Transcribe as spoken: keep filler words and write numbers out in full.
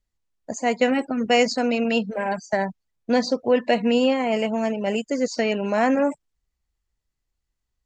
O sea, yo me compenso a mí misma, o sea, no es su culpa, es mía, él es un animalito, yo soy el humano.